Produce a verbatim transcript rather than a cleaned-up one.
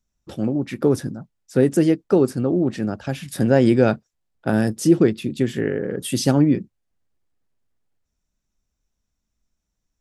同的物质构成的，所以这些构成的物质呢，它是存在一个呃机会去就是去相遇。